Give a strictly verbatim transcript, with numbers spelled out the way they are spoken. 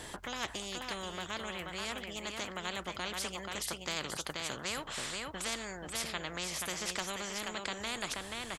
Απλά το μεγάλο reveal γίνεται, η μεγάλη αποκάλυψη γίνεται στο τέλος του επεισοδίου. Δεν ψυχανεμίζεστε εσείς καθόλου, δεν δίνουμε κανένα